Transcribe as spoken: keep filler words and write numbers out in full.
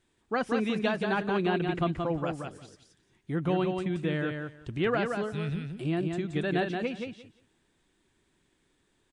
Wrestling, these guys are not going on to become pro wrestlers. You're going to there to be a wrestler mm-hmm. and to get an education.